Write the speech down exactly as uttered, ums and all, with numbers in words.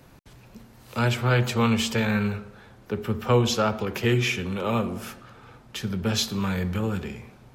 I try to understand the proposed application of to the best of my ability.